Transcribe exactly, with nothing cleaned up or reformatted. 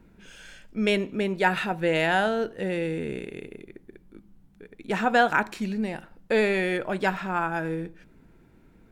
Men, men jeg har været, øh, jeg har været ret kildenær, øh, og jeg har, øh,